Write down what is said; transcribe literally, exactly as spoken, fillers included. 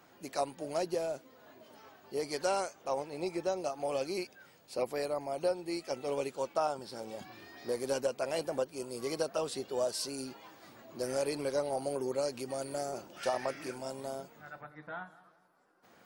di kampung aja. Ya kita tahun ini kita nggak mau lagi Safari Ramadan di kantor wali kota misalnya. Biar kita datangnya tempat ini. Jadi kita tahu situasi, dengerin mereka ngomong lurah gimana, camat gimana. Harapan kita